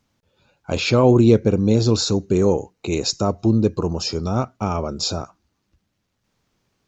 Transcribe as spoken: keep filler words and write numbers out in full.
Això hauria permès el seu peó, que està a punt de promocionar, a avançar.